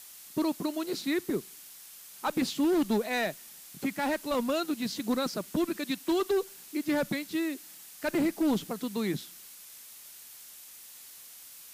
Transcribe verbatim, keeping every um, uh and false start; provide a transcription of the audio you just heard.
para o município. Absurdo é ficar reclamando de segurança pública, de tudo, e de repente, cadê recurso para tudo isso?